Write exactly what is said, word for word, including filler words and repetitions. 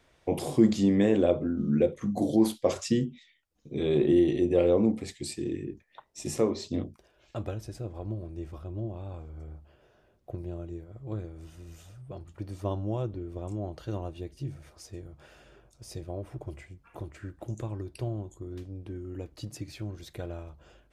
entre guillemets, la, la plus grosse partie euh, est, est derrière nous, parce que c'est, c'est ça aussi, hein. Ah bah là, c'est ça, vraiment, on est vraiment à euh, combien, allez, euh, ouais, v- un peu plus de vingt mois de vraiment entrer dans la vie active. Enfin, c'est euh, c'est vraiment fou quand tu, quand tu compares le temps que de la petite section jusqu'à la,